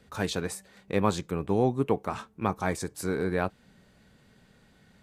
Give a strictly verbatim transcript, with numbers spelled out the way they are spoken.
会社です。えー、マジックの道具とか、まあ解説であった